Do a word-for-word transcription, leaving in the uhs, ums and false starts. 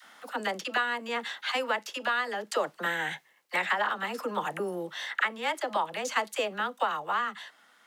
ความดันที่บ้านเนี่ยให้วัดที่บ้านแล้วจดมานะคะแล้วเอามาให้คุณหมอดูอันนี้จะบอกได้ชัดเจนมากกว่าว่า